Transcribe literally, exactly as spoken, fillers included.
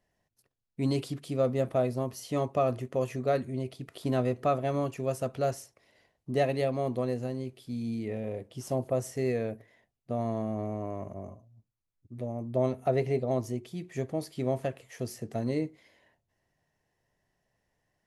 Une équipe qui va bien, par exemple, si on parle du Portugal, une équipe qui n'avait pas vraiment, tu vois, sa place dernièrement dans les années qui, euh, qui sont passées euh, dans, dans, dans- avec les grandes équipes, je pense qu'ils vont faire quelque chose cette année.